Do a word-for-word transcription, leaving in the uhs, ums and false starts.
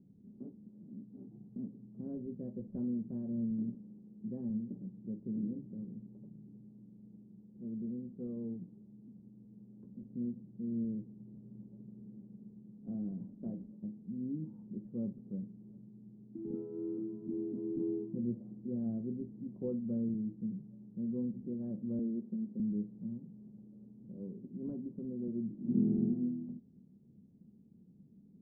Now that we got the summing pattern done, let's get to the intro. So the intro is uh, starts at E, the twelfth fret. With this, yeah, with this E chord variation, you're going to see a lot of variations in this song. So you might be familiar with E.